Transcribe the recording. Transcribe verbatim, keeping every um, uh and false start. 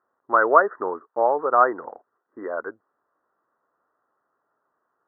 My wife knows all that I know," he added.